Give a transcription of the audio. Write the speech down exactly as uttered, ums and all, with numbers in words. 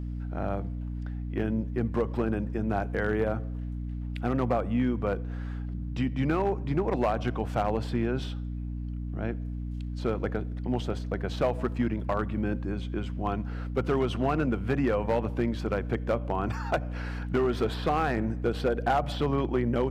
uh, in in Brooklyn and in that area. I don't know about you, but do, do you know do you know what a logical fallacy is? Right? It's a, like a almost a, like a self-refuting argument is is one. But there was one in the video of all the things that I picked up on. There was a sign that said absolutely no